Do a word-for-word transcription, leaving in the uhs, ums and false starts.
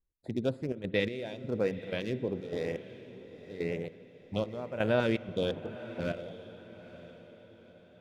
Así que yo sí me metería adentro para intervenir porque eh, no, no va para nada bien todo esto, la verdad.